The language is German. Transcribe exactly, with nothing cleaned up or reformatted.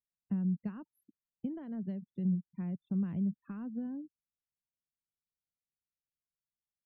Ähm, gab es in deiner Selbstständigkeit schon mal eine Phase